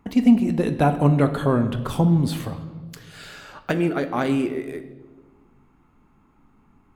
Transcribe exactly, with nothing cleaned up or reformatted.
What do you think th- that undercurrent comes from? I mean, I... I